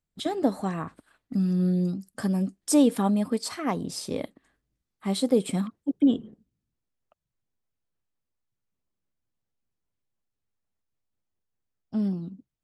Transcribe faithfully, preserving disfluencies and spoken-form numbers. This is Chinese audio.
这样的话，嗯，可能这一方面会差一些，还是得权衡利弊。嗯。